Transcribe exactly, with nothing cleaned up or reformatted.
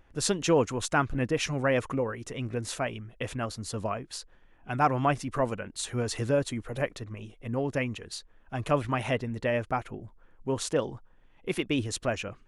The Saint George will stamp an additional ray of glory to England's fame if Nelson survives, and that Almighty Providence, who has hitherto protected me in all dangers, and covered my head in the day of battle, will still, if it be his pleasure,